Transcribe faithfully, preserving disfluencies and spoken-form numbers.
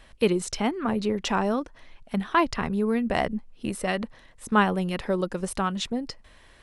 "It is ten, my dear child, and high time you were in bed," he said, smiling at her look of astonishment.